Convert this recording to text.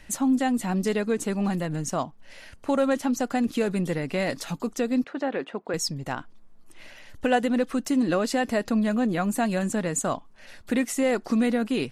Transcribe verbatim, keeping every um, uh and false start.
성장 잠재력을 제공한다면서 포럼에 참석한 기업인들에게 적극적인 투자를 촉구했습니다. 블라디미르 푸틴 러시아 대통령은 영상 연설에서 브릭스의 구매력이